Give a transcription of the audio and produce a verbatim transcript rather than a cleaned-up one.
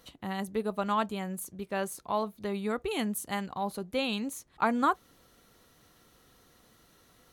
as big of an audience because all of the Europeans and also Danes are not